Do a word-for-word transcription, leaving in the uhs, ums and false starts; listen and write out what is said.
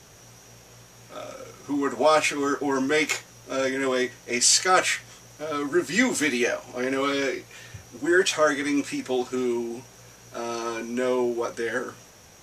uh, who would watch or, or make, uh, you know, a, a Scotch uh, review video. You know, a, we're targeting people who uh, know what they're